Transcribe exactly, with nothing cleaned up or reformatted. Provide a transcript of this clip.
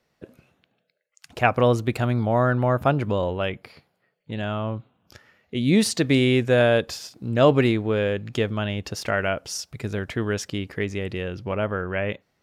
capital is becoming more and more fungible. Like, you know, it used to be that nobody would give money to startups because they're too risky, crazy ideas, whatever, right?